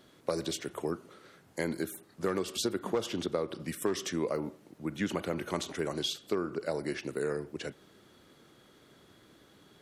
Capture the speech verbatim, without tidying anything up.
by the district court. And if there are no specific questions about the first two, I w- would use my time to concentrate on his third allegation of error, which had